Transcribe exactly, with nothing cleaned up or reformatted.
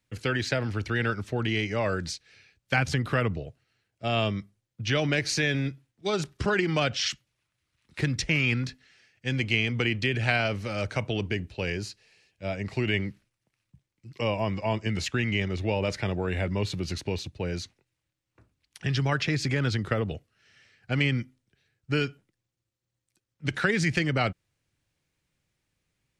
of thirty-seven for three hundred forty-eight yards. That's incredible. Um, Joe Mixon was pretty much contained in the game, but he did have a couple of big plays, uh, including uh, on, on in the screen game as well. That's kind of where he had most of his explosive plays. And Ja'Marr Chase, again, is incredible. I mean, the the crazy thing about